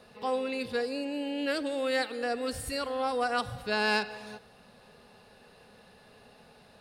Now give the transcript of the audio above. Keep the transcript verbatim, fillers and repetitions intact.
القول فإنه يعلم السر وأخفى